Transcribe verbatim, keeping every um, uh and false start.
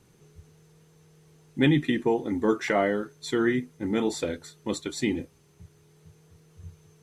Many people in Berkshire, Surrey and Middlesex must have seen it.